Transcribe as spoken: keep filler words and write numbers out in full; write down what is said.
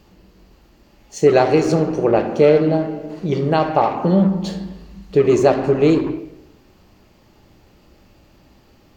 C'est la raison pour laquelle il n'a pas honte de les appeler